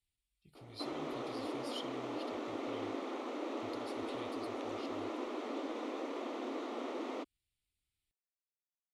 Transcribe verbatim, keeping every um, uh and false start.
Die Kommission kann diese Feststellung nicht akzeptieren, und das erklärt diesen Vorschlag.